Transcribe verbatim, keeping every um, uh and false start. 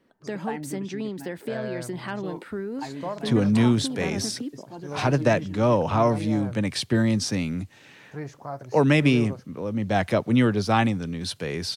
their hopes and dreams, their failures, and how to improve to a new space. How did that go? How have you been experiencing, or maybe, let me back up, when you were designing the new space,